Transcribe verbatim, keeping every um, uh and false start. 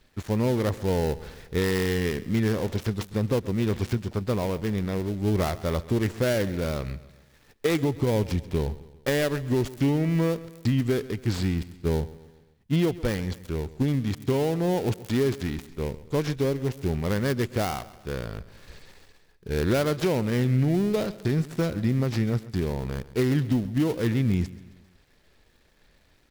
Il fonografo eh, milleottocentosettantotto milleottocentottantanove venne inaugurata la Tour Eiffel. Ego cogito, ergo sum, sive existo. Io penso, quindi sono, ossia esisto. Cogito ergo sum, René Descartes. Eh, la ragione è nulla senza l'immaginazione e il dubbio è l'inizio.